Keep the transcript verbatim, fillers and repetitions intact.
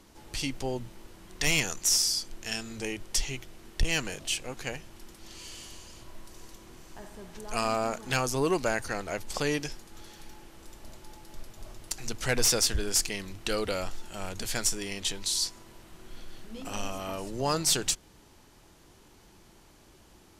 people dance and they take damage. Okay. Uh, now, as a little background, I've played the predecessor to this game, Dota, uh, Defense of the Ancients, uh, once or twice.